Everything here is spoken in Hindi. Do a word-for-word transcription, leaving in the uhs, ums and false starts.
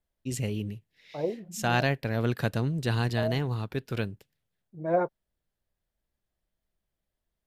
चीज़ है ही नहीं। भाई मैं सारा ट्रैवल खत्म, जहाँ जाना है वहाँ पे तुरंत। मैं